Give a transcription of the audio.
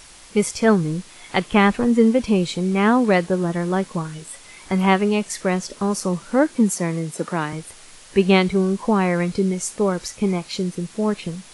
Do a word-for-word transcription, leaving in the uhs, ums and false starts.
Miss Tilney, at Catherine's invitation, now read the letter likewise, and having expressed also her concern and surprise, began to inquire into Miss Thorpe's connections and fortune.